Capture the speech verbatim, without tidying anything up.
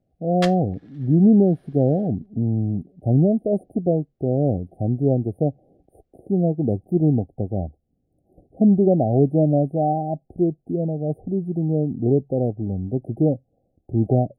어 루미넷 씨가요. 음 작년 페스티벌 때 잔디에 앉아서 치킨하고 맥주를 먹다가 현디가 나오자마자 앞으로 뛰어나가 소리 지르며 노래 따라 불렀는데 그게 불과